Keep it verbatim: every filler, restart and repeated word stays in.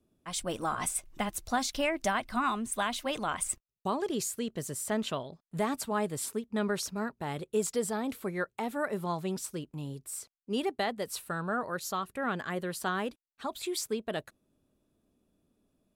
slash weight loss. That's plushcare.com slash weight loss. Quality sleep is essential. That's why the Sleep Number Smart Bed is designed for your ever-evolving sleep needs. Need a bed that's firmer or softer on either side? Helps you sleep at a